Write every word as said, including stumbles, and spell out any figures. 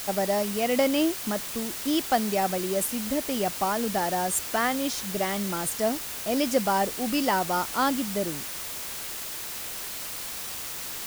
ಅವರ ಎರಡನೇ ಮತ್ತು ಈ ಪಂದ್ಯಾವಳಿಯ ಸಿದ್ಧತೆಯ ಪಾಲುದಾರ Spanish grand master Elizbar Ubilava ಆಗಿದ್ದರು.